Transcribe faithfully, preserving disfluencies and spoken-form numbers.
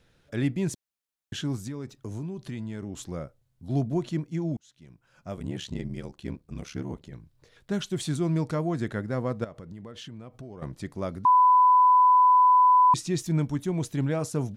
Лебинский решил сделать внутреннее русло глубоким и узким, а внешнее мелким, но широким. Так что в сезон мелководья, когда вода под небольшим напором текла к естественным путем устремлялся в